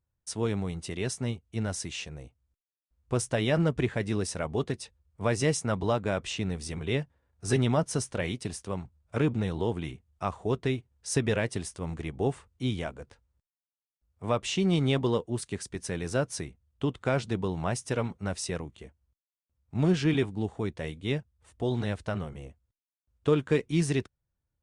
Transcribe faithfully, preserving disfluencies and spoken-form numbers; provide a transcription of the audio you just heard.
по-своему интересной и насыщенной. Постоянно приходилось работать, возясь на благо общины в земле, заниматься строительством, рыбной ловлей, охотой, собирательством грибов и ягод. В общине не было узких специализаций, тут каждый был мастером на все руки. Мы жили в глухой тайге, в полной автономии. Только изредка